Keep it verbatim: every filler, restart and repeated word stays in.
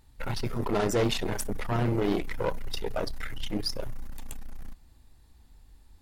democratic organisation as the primary cooperative, as producer.